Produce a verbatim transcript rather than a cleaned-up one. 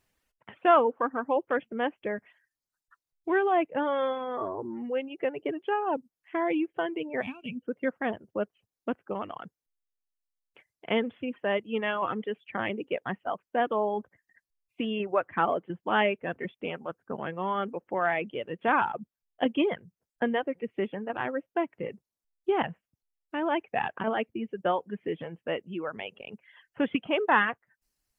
So, for her whole first semester, we're like, "Um, when you gonna get a job? How are you funding your outings with your friends? What's what's going on?" And she said, "You know, I'm just trying to get myself settled, see what college is like, understand what's going on before I get a job." Again, another decision that I respected. Yes, I like that. I like these adult decisions that you are making. So she came back.